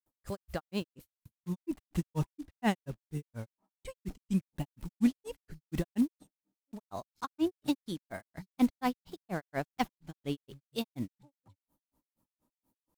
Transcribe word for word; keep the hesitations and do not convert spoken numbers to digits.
clicked on me. Who is the talking panda bear? Do you think bamboo leaf could do done? Well, I'm innkeeper, and I take care of everybody in.